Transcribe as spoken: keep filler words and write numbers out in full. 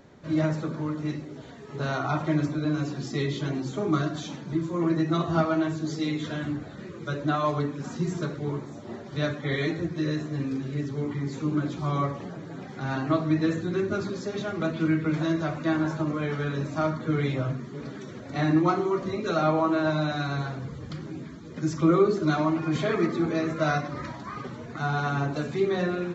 He has supported the Afghan Student Association so much. Before we did not have an association, but now with his support, we have created this, and he's working so much hard, uh, not with the Student Association, but to represent Afghanistan very well in South Korea. And one more thing that I want to disclose and I want to share with you is that uh, the female